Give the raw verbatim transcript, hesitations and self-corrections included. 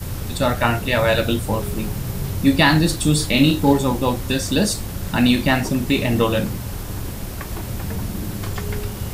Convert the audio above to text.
which are currently available for free. You can just choose any course out of this list and you can simply enroll in.